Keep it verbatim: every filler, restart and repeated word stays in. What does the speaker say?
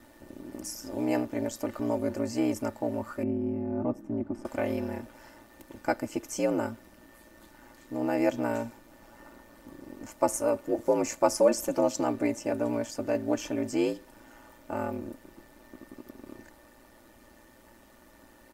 У меня, например, столько много друзей, знакомых и родственников с Украины. Как эффективно? Ну, наверное, в пос... помощь в посольстве должна быть. Я думаю, что дать больше людей.